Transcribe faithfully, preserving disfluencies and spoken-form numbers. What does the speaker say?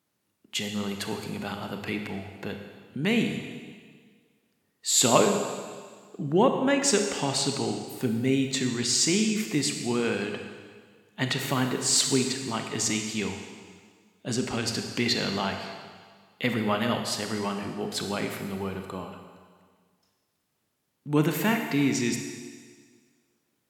generally talking about other people, but me. So, what makes it possible for me to receive this word and to find it sweet like Ezekiel, as opposed to bitter like everyone else, everyone who walks away from the word of God? Well, the fact is, is